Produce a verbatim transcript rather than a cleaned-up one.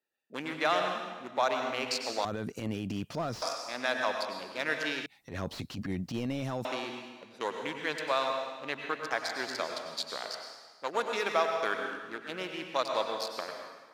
When you're young, your body makes a lot of N A D plus, and that helps you make energy. It helps you keep your D N A healthy, absorb nutrients well, and it protects your cells from stress. But what do you get about thirty? Your N A D plus levels start